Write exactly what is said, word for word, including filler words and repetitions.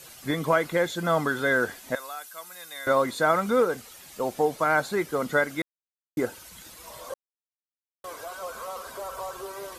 Didn't quite catch the numbers there. Had a lot coming in there though. You sounding good. Go four, five, six. Gonna try to get you.